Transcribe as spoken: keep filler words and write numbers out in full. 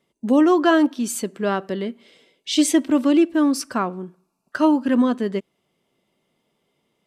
Bologa închise ploapele și se prăvăli pe un scaun, ca o grămadă de